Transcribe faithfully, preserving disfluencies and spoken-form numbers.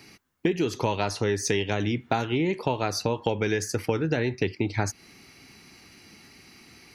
به جز کاغذهای صیقلی، بقیه کاغذها قابل استفاده در این تکنیک هستند.